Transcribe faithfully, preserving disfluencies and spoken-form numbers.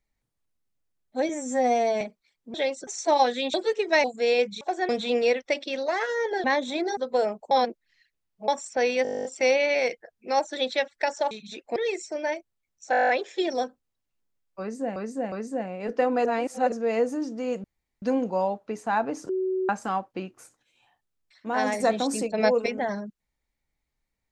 Pois é. Gente, só, gente, tudo que vai envolver de fazer um dinheiro ter que ir lá na, imagina do banco. Nossa, ia ser. Nossa, a gente ia ficar só de- de- com isso, né? Só em fila. Pois é, pois é, pois é. Eu tenho medo, ainda, às vezes, de, de um golpe, sabe? Em relação ao Pix. Mas Ai, a é gente tão tem que tomar seguro. cuidado.